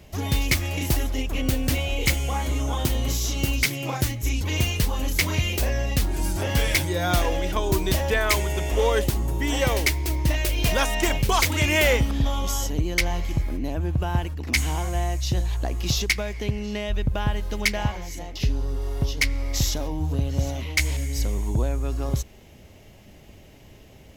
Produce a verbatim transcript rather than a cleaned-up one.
You still thinking of me? Why you under the sheets? Watching T V when it's sweet. Yo, we holding it down with the boys from V O. Let's get bucking here. You say you like it when everybody gon' holler at you, like it's your birthday and everybody throwing dollars at you. So with it, so whoever goes